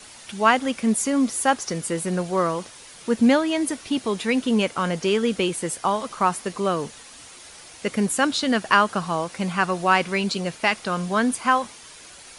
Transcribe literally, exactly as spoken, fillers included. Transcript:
widely consumed substances in the world, with millions of people drinking it on a daily basis all across the globe. The consumption of alcohol can have a wide-ranging effect on one's health.